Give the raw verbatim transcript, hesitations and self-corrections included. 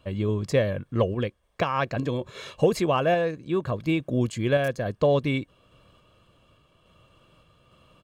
要即係努力加緊，仲好似話咧要求啲僱主咧就係多啲。